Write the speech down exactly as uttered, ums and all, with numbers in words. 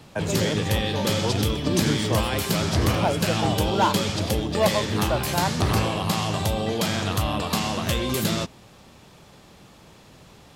Straight ahead, but look to your right, ใครจะมารู้ล่ะว่าเขาคิดแบบนั้น